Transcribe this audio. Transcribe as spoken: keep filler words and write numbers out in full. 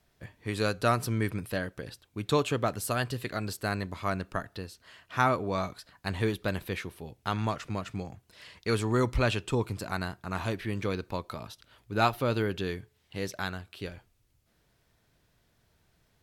who's a dance and movement therapist. We talked to her about the scientific understanding behind the practice, how it works, and who it's beneficial for, and much, much more. It was a real pleasure talking to Anna, and I hope you enjoy the podcast. Without further ado, here's Anna Keogh.